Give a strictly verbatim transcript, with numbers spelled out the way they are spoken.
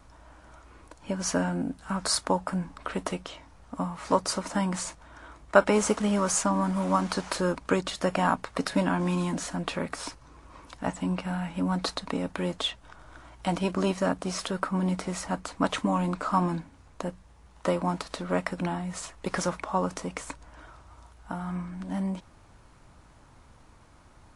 He was an outspoken critic of lots of things. But basically he was someone who wanted to bridge the gap between Armenians and Turks. I think uh, he wanted to be a bridge. And he believed that these two communities had much more in common that they wanted to recognize because of politics. Um, and